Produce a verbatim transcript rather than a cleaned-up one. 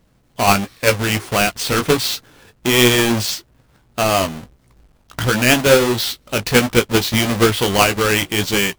on every flat surface is um, Hernando's attempt at this universal library is a